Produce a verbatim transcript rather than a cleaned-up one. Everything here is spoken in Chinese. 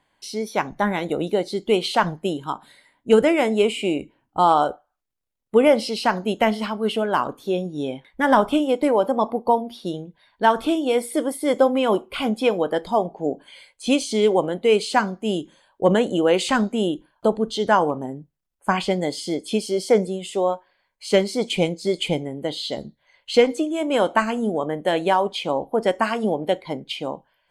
思想当然有一个是对上帝哈，有的人也许呃不认识上帝，但是他会说老天爷，那老天爷对我这么不公平，老天爷是不是都没有看见我的痛苦？其实我们对上帝，我们以为上帝都不知道我们发生的事，其实圣经说神是全知全能的神，神今天没有答应我们的要求或者答应我们的恳求，